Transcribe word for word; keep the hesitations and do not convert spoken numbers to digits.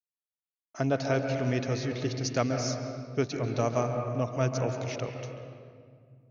Anderthalb Kilometer südlich des Dammes wird die Ondava nochmals aufgestaut.